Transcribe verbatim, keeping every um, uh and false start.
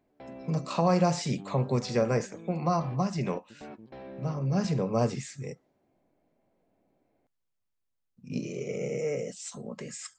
こんな可愛らしい観光地じゃないですね。ほんまあ、マジの、まあ、マジのマジですね。ええ、そうです